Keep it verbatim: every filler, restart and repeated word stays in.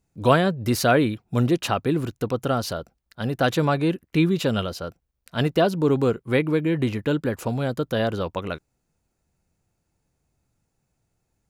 गोंयांत दिसाळीं, म्हणजे छापील वृत्तपत्रां आसात, आनी ताचे मागीर टीव्ही चॅनल आसात, आनी त्याच बरोबर वेगवेगळे डिजिटल प्लॅटफॉर्मूय आतां तयार जावपाक लाग